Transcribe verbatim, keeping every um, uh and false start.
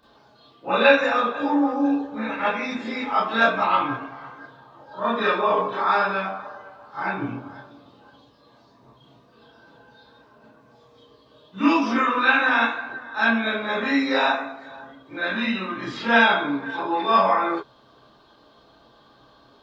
والذي أذكره من حديث عبد الله بن عمرو رضي الله تعالى عنه: يظهر لنا أن النبي نبي الإسلام صلى الله عليه وسلم